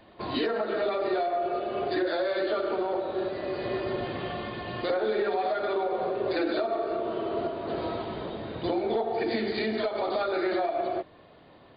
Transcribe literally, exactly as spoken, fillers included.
ये मशवरा दिया कि ऐसा सुनो, पहले ये वादा करो कि जब तुमको किसी चीज का पता लगेगा